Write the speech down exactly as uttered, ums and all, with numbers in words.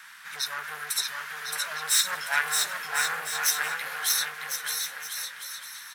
disorders, disorders, disorders, disorders, disorders, disorders, disorders.